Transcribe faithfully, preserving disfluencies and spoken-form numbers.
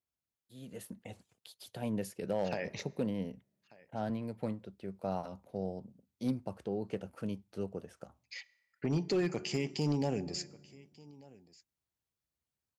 いいですね。え、聞きたいんですけど、はい。特にはい。ターニングポイントっていうか、こう、インパクトを受けた国ってどこですか？国というか経験になるんです。